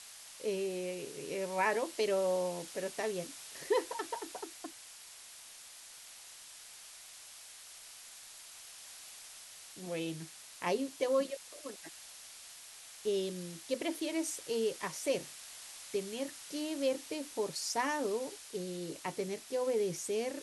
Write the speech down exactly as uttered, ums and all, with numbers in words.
Eh, es raro, pero, pero está bien. Bueno, ahí te voy yo con una. Em, ¿qué prefieres eh, hacer? ¿Tener que verte forzado eh, a tener que obedecer